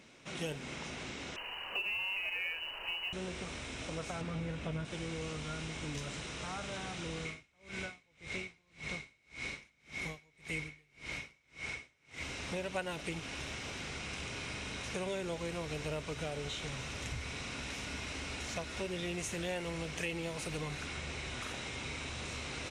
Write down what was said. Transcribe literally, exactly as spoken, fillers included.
Yan. Ano ito? Tama-tamang hirap pa natin yung mga gamit, yung mga sakara, mga taula, coffee table, ito. Mga coffee table din. Mahirap hanapin. Pero ngayon okay na, maganda na pagka-arrange niya. Sakto, nilinis nila yan nung nag-training ako sa Damam.